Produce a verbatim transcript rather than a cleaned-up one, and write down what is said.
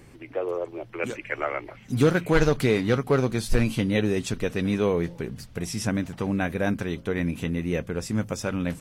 invitado a dar una plática, yo, nada más. Yo recuerdo que yo recuerdo que usted era ingeniero y de hecho que ha tenido precisamente toda una gran trayectoria en ingeniería, pero así me pasaron la